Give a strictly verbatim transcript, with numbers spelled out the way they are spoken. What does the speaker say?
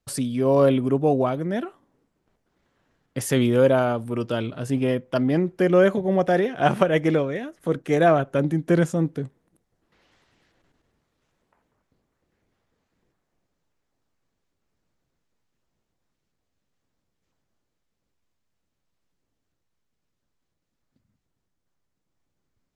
siguió el grupo Wagner, ese video era brutal. Así que también te lo dejo como tarea para que lo veas, porque era bastante interesante.